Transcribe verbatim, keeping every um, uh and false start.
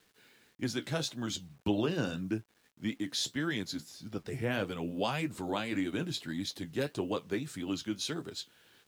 is that customers blend the experiences that they have in a wide variety of industries to get to what they feel is good service.